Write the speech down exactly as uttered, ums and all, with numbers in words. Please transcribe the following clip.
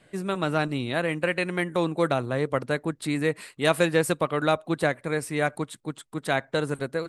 इसमें मजा नहीं है यार, एंटरटेनमेंट तो उनको डालना ही पड़ता है कुछ चीजें। या फिर जैसे पकड़ लो आप, कुछ एक्ट्रेस या कुछ कुछ कुछ एक्टर्स रहते हैं,